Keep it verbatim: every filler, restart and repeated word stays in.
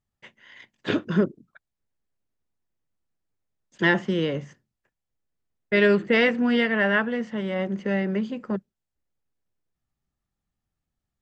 Así es. Pero ustedes muy agradables allá en Ciudad de México.